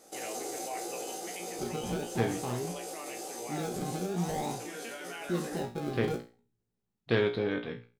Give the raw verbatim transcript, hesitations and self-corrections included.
You know, we can watch the whole, we can control all electronics through wireless. 对对对对对对。